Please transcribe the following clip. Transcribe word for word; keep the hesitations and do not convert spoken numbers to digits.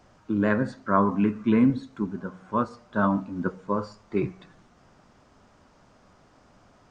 Lewes proudly claims to be the first town in the first state.